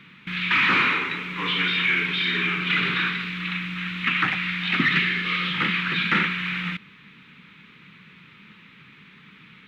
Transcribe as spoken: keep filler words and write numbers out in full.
Postmaster Jay will see you around.